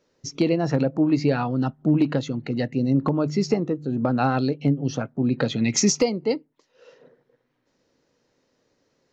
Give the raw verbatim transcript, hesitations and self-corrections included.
quieren hacerle publicidad a una publicación que ya tienen como existente, entonces van a darle en usar publicación existente.